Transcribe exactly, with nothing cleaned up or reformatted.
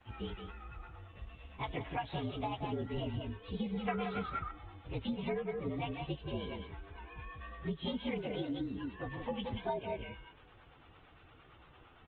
Phoebe. After crushing me back on the bed, she gives me permission. Repeat her within the next six days. We take her to A and E, but before we can find her,